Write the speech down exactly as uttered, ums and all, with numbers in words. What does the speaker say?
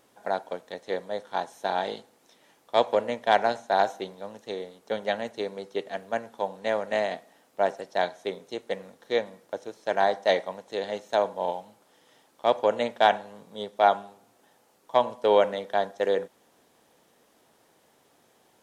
ปรากฏแก่เธอไม่ขาดสายขอผลในการรักษาสิ่งของเธอจงยังให้เธอมีจิตอันมั่นคงแน่วแน่ปราศจากสิ่งที่เป็นเครื่องประทุษร้ายใจของเธอให้เศร้าหมองขอผลในการมีความคล่องตัวในการเจริญ